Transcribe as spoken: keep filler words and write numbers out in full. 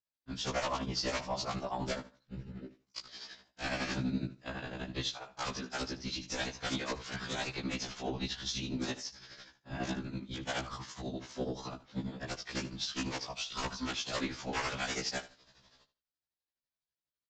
Zowel aan jezelf als aan de ander. Mm-hmm. um, uh, dus authenticiteit kan je ook vergelijken metaforisch gezien met um, je buikgevoel volgen. Mm-hmm. En dat klinkt misschien wat abstract, maar stel je voor dat je zegt,